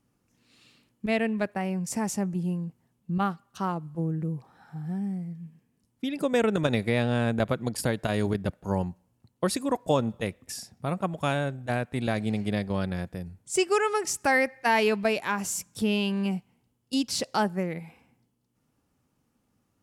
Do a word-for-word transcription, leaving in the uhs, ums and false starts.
Meron ba tayong sasabihing makabuluhan? Feeling ko meron naman eh. Kaya nga dapat mag-start tayo with the prompt. Or siguro context. Parang kamukha dati lagi ng ginagawa natin. Siguro mag-start tayo by asking each other.